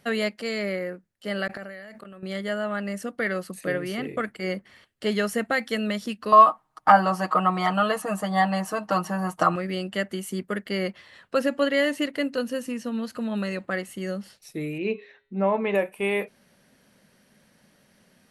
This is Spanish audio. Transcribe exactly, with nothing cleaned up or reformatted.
Sabía que, que en la carrera de economía ya daban eso, pero súper Sí, bien, sí. porque que yo sepa, aquí en México a los de economía no les enseñan eso, entonces está muy bien que a ti sí, porque pues se podría decir que entonces sí somos como medio parecidos. Sí, no, mira que